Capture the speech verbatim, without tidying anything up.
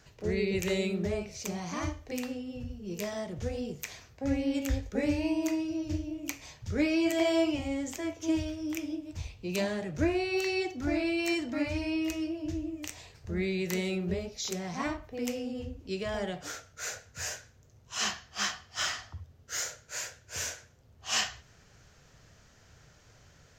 Breathing makes you happy. You gotta breathe, breathe, breathe. Breathing is the key. You gotta breathe, breathe, breathe. Breathing makes you happy. You gotta